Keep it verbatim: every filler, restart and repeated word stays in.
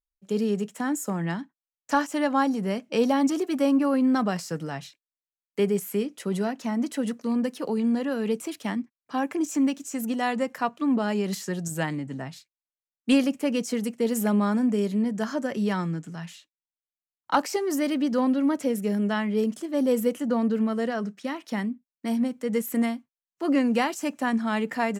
yedikten sonra tahterevalli'de eğlenceli bir denge oyununa başladılar. Dedesi çocuğa kendi çocukluğundaki oyunları öğretirken parkın içindeki çizgilerde kaplumbağa yarışları düzenlediler. Birlikte geçirdikleri zamanın değerini daha da iyi anladılar. Akşam üzeri bir dondurma tezgahından renkli ve lezzetli dondurmaları alıp yerken Mehmet dedesine "Bugün gerçekten harikaydı